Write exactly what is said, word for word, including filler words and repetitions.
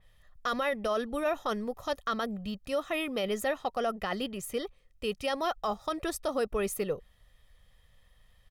আমাৰ দলবোৰৰ সন্মুখত আমাক দ্বিতীয় শাৰীৰ মেনেজাৰসকলক গালি দিছিল তেতিয়া মই অসন্তুষ্ট হৈ পৰিছিলোঁ।